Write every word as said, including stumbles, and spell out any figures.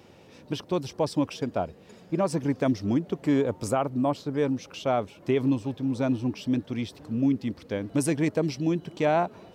mas que todas possam acrescentar. E nós acreditamos muito que, apesar de nós sabermos que Chaves teve nos últimos anos um crescimento turístico muito importante, mas acreditamos muito que há